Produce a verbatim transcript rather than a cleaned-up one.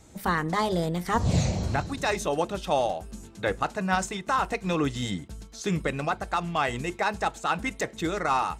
ฟาร์มได้เลยนะครับนักวิจัยสวทช.ได้พัฒนาซีต้าเทคโนโลยีซึ่งเป็นนวัตกรรมใหม่ในการจับสารพิษจากเชื้อรา